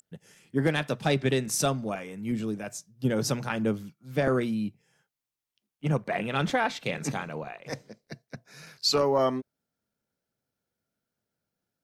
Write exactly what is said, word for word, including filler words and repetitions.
you're going to have to pipe it in some way. And usually that's, you know, some kind of very, you know, banging on trash cans kind of way. So, um,